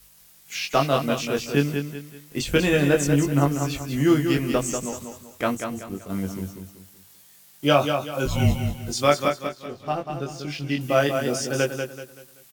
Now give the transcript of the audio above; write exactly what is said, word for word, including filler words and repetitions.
Standardmatch schlechthin. Ich finde, in den letzten Minuten haben sie sich die Mühe gegeben, dass es noch ganz, ganz gut angesehen ist. Ja, also es war quasi das zwischen den beiden, das